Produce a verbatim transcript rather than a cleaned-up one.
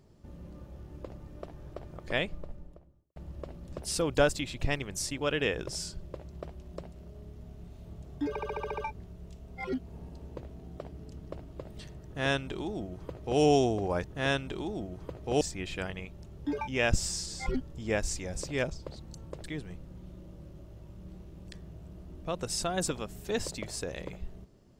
Okay. It's so dusty she can't even see what it is. And, ooh. Oh, I... And, ooh. Oh, I see a shiny. Yes. Yes, yes, yes. Excuse me. About the size of a fist, you say?